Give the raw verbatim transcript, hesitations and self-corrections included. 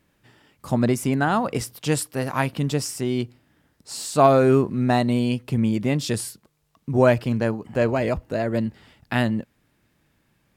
comedy scene now. It's just that I can just see so many comedians just working their their way up there and and